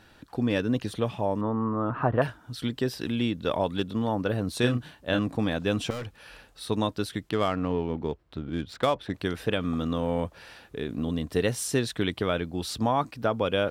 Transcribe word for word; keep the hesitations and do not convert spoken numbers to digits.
komedien ikke skulle ha noen herre. Det skulle ikke lyde, adlyde noen andre hensyn enn komedien selv. Sånn at det skulle ikke være noe godt budskap, skulle ikke fremme noe, noen interesser, skulle ikke være god smak. Det er bare